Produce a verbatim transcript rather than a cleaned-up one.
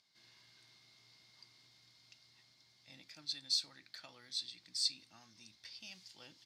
And it comes in assorted colors, as you can see on the pamphlet.